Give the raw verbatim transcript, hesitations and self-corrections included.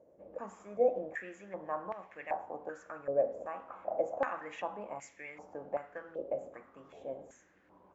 Consider increasing the number of product photos on your website as part of the shopping experience to better meet expectations.